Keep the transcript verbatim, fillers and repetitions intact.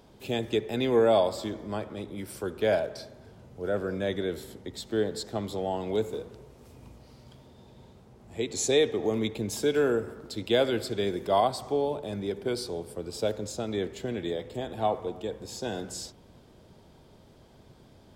can't get anywhere else, it might make you forget whatever negative experience comes along with it. I hate to say it, but when we consider together today the gospel and the epistle for the second Sunday of Trinity, I can't help but get the sense